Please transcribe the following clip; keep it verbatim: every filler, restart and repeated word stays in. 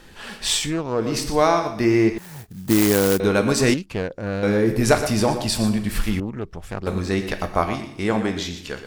sur l'histoire des, des, euh, de la mosaïque euh, et des artisans qui sont venus du Frioul pour faire de la mosaïque à Paris et en Belgique.